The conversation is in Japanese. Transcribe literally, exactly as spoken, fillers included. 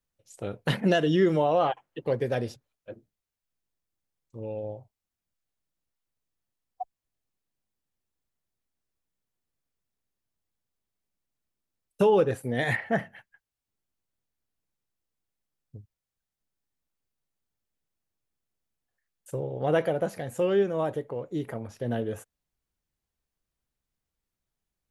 ちょっと、なるユーモアは結構出たりしました。そう。そうですね。そう。まあだから確かにそういうのは結構いいかもしれないです。